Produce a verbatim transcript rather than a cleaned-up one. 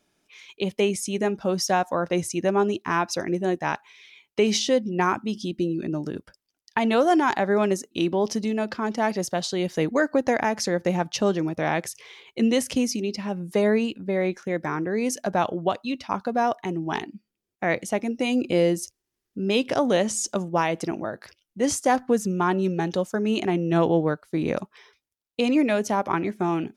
if they see them post stuff or if they see them on the apps or anything like that, they should not be keeping you in the loop. I know that not everyone is able to do no contact, especially if they work with their ex or if they have children with their ex. In this case, you need to have very, very clear boundaries about what you talk about and when. All right, second thing is make a list of why it didn't work. This step was monumental for me, and I know it will work for you. In your notes app on your phone,